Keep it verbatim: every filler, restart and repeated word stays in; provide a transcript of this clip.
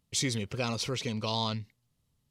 excuse me, Pagano's first game gone.